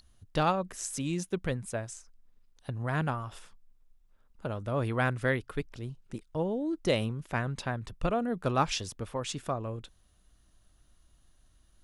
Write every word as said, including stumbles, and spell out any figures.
Dog seized the princess and ran off. But although he ran very quickly, the old dame found time to put on her goloshes before she followed.